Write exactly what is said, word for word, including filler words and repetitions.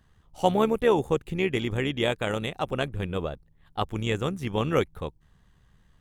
সময়মতে ঔষধখিনিৰ ডেলিভাৰী দিয়াৰ কাৰণে আপোনাক ধন্যবাদ। আপুনি এজন জীৱন ৰক্ষক।